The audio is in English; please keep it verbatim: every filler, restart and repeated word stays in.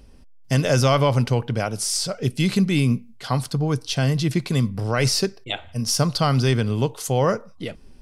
And as I've often talked about, it's so, if you can be comfortable with change, if you can embrace it yeah. and sometimes even look for it, yeah.